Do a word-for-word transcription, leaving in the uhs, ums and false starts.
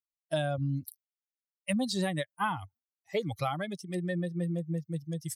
Um, en mensen zijn er A, helemaal klaar mee met die, met, met, met, met, met, met, met die